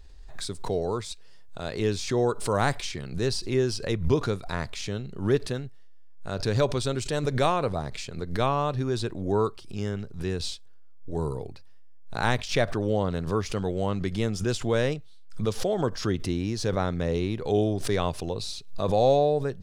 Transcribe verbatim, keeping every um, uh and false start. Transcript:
of course, uh, is short for action. This is a book of action written uh, to help us understand the God of action, the God who is at work in this world. Acts chapter one and verse number one begins this way: "The former treatise have I made, O Theophilus, of all that